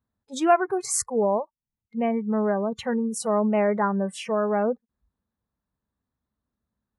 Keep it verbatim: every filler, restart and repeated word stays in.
Did you ever go to school? Demanded Marilla, turning the sorrel mare down the shore road.